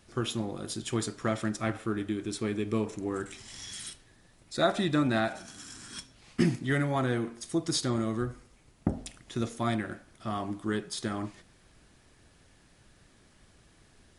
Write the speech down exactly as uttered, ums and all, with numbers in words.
personal, it's a choice of preference. I prefer to do it this way. They both work. So after you've done that, you're going to want to flip the stone over to the finer um, grit stone.